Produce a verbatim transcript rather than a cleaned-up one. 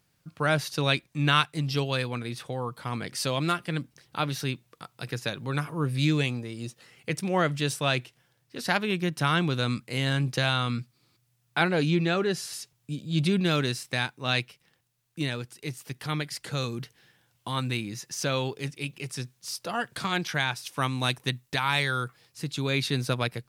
pressed to like not enjoy one of these horror comics. So I'm not going to, obviously, like I said, we're not reviewing these. It's more of just like, just having a good time with them. And um, I don't know, you notice, you do notice that like, you know, it's it's the comics code on these. So it, it it's a stark contrast from like the dire situations of like a